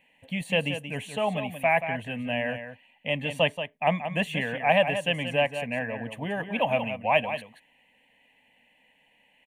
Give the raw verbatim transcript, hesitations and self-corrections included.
like you said, these, there's so many factors in there. And just like, like I'm, I'm this year, I had the same exact scenario, which we're, we don't have any white oaks.